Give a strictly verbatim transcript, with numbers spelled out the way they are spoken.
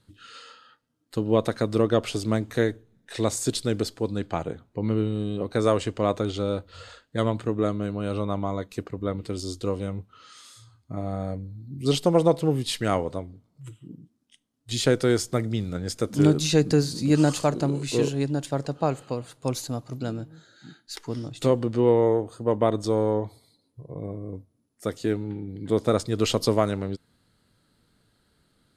To była taka droga przez mękę klasycznej, bezpłodnej pary, bo my, okazało się po latach, że ja mam problemy, moja żona ma lekkie problemy też ze zdrowiem. Zresztą można o tym mówić śmiało. Tam dzisiaj to jest nagminne, niestety. No dzisiaj to jest jedna czwarta, mówi się, że jedna czwarta par w, Pol- w Polsce ma problemy z płodnością. To by było chyba bardzo e, takie, do teraz niedoszacowanie moim